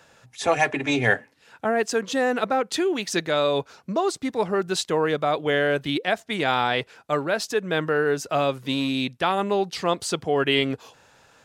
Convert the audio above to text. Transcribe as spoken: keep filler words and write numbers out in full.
So happy to be here. All right, so Jen, about two weeks ago, most people heard the story about where the F B I arrested members of the Donald Trump-supporting